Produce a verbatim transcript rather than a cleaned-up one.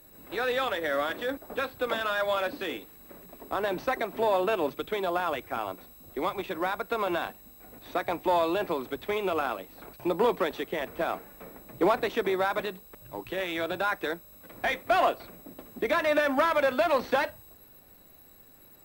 You're the owner here, aren't you? Just the man I want to see. On them second floor lintels between the lally columns. Do you want we should rabbit them or not? Second floor lintels between the lallies. From the blueprints you can't tell. You want they should be rabbited? Okay, you're the doctor. Hey, fellas! You got any of them rabbited lintels set?